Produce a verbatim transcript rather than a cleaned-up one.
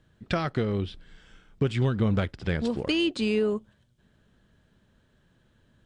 tacos, but you weren't going back to the dance we'll floor. We'll feed you.